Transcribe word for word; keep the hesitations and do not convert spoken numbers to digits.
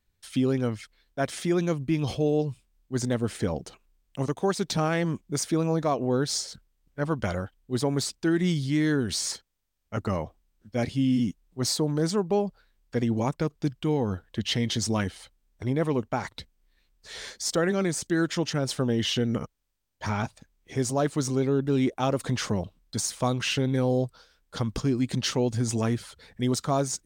feeling of that feeling of being whole was never filled. Over the course of time, this feeling only got worse, never better. It was almost thirty years ago that he was so miserable that he walked out the door to change his life, and he never looked back. Starting on his spiritual transformation path, his life was literally out of control, dysfunctional, completely controlled his life, and he was cause